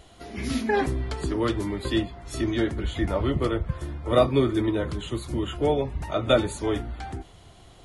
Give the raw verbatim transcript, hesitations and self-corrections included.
Сегодня мы всей семьей пришли на выборы в родную для меня Клишевскую школу, отдали свой